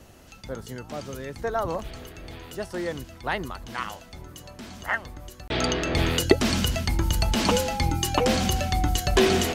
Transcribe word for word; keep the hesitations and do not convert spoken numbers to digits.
Pero si me paso de este lado, ya estoy en Climax Now.